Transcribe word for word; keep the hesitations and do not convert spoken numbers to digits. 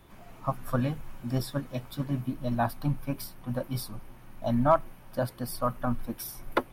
Hopefully, this will actually be a lasting fix to the issue, and not just a short-term fix.